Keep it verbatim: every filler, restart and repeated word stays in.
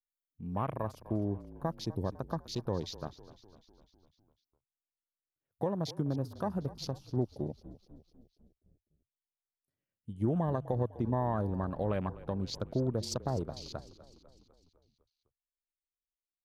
Marraskuu kaksituhattakaksitoista. kolmaskymmeneskahdeksas luku. Jumala kohotti maailman olemattomista kuudessa päivässä.